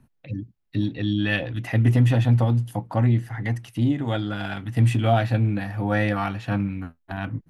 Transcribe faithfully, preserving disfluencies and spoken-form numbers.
ال ال ال بتحبي تمشي عشان تقعدي تفكري في حاجات كتير، ولا بتمشي اللي هو عشان هواية وعلشان